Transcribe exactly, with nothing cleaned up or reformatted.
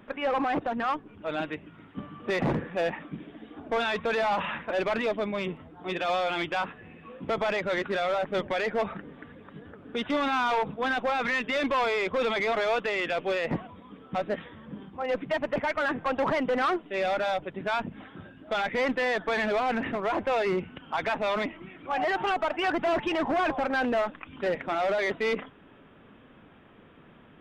Partido como estos, ¿no? Hola, Nati. Sí, eh, fue una victoria, el partido fue muy muy trabado en la mitad, fue parejo, que sí, la verdad fue parejo. Hicimos una buena jugada en el primer tiempo y justo me quedó un rebote y la pude hacer. Bueno, fuiste a festejar con, la, con tu gente, ¿no? Sí, ahora festejar con la gente, después en el bar un rato y a casa a dormir. Bueno, esos son los partidos que todos quieren jugar, Fernando. Sí, con la verdad que sí.